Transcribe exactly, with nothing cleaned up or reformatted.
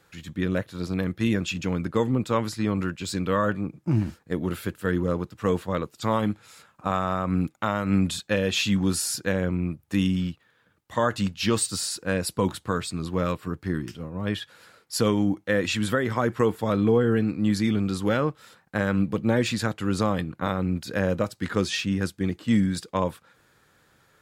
to be elected as an M P, and she joined the government, obviously, under Jacinda Ardern. Mm. It would have fit very well with the profile at the time. Um, and uh, she was um, the party justice uh, spokesperson as well for a period, all right? So uh, she was a very high-profile lawyer in New Zealand as well, um, but now she's had to resign, and uh, that's because she has been accused of